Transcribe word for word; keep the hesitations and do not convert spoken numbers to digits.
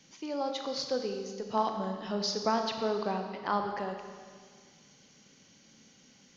Theological Studies department hosts a branch program in Albuquerque.